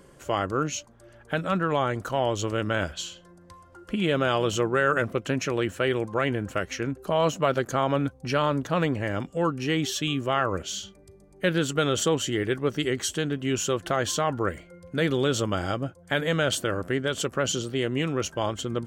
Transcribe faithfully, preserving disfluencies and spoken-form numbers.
fibers, and underlying cause of M S. P M L is a rare and potentially fatal brain infection caused by the common John Cunningham or J C virus. It has been associated with the extended use of Tysabri, natalizumab, an M S therapy that suppresses the immune response in the